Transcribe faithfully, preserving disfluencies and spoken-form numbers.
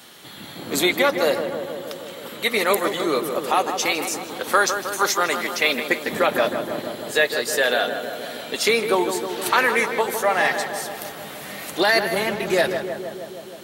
is we've got the, give you an overview of, of how the chains, the first, first run of your chain to pick the truck up is actually set up. The chain goes underneath both front axles, glad hand together.